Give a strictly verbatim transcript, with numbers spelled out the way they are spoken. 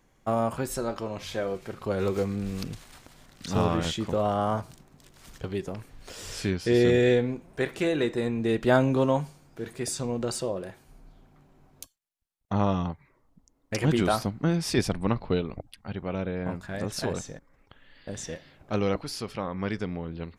Uh, questa la conoscevo, è per quello che mh, sono Ah, riuscito ecco. a... Capito? Sì, sì, sì. E perché le tende piangono? Perché sono da sole. Ah, Hai è capita? giusto. Eh sì, servono a quello, a riparare Ok, dal eh sole. sì. Eh sì. Allora, questo fra marito e moglie.